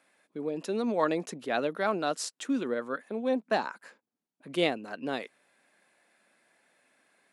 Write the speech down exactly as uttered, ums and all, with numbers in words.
We went in the morning to gather ground nuts to the river and went back again that night.